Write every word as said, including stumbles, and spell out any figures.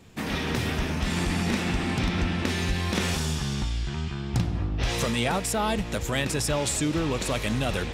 From the outside, the Francis L. Suitor looks like another